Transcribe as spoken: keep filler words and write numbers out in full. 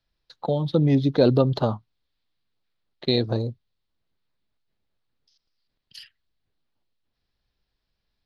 कौन सा music album था? के भाई।